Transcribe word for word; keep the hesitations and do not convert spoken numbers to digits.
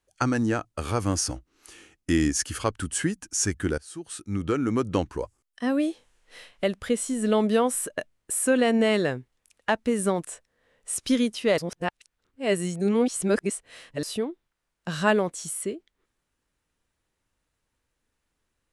Amania Ravincent. Et ce qui frappe tout de suite, c'est que la source nous donne le mode d'emploi. Ah oui, elle précise l'ambiance solennelle, apaisante, spirituelle. Ralentissez.